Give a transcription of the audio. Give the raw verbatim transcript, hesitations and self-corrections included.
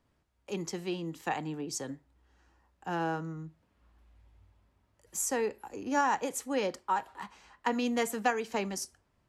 intervened for any reason. Um, so, yeah, it's weird. I, I mean, there's a very famous